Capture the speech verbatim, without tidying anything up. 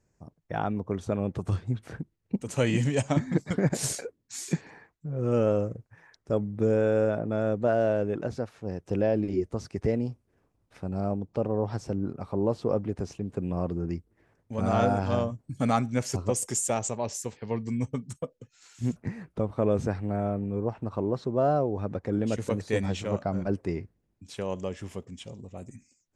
يا عم كل سنة وانت طيب. انت طيب يا عم. آه. طب آه، انا بقى للاسف طلع لي تاسك تاني، فانا مضطر اروح أسل... اخلصه قبل تسليمة النهارده دي. ف وانا ع- ه- اه انا عندي نفس هخ- التاسك الساعة سبعة الصبح برضو النهارده. طب خلاص احنا نروح نخلصه بقى، وهبقى اكلمك تاني اشوفك تاني الصبح ان اشوفك شاء عملت ايه. ان شاء الله اشوفك ان شاء الله بعدين.